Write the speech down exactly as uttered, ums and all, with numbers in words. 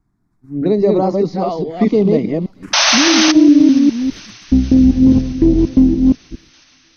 Grande abraço, pessoal. Fiquem bem.